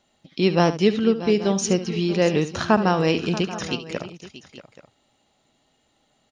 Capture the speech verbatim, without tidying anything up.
Il va développer dans cette ville le tramway électrique.